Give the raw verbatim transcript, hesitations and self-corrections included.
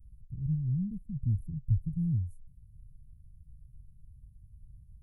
What a wonderful, beautiful book it is.